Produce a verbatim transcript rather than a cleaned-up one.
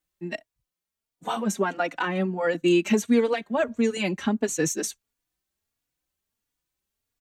what was one? Like, I am worthy. Because we were like, what really encompasses this